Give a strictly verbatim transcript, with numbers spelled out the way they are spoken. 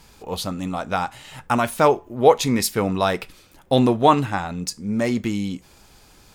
or something like that. And I felt watching this film like, on the one hand, maybe